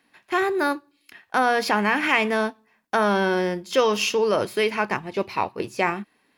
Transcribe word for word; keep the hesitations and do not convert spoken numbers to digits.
他呢，呃，小男孩呢，呃，就输了，所以他赶快就跑回家。